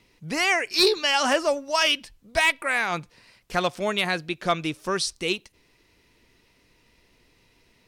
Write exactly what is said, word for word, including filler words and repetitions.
Their email has a white background. California has become the first state